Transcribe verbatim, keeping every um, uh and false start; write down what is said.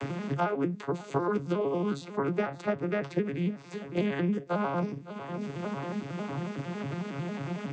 I would prefer those for that type of activity. And um, um, um,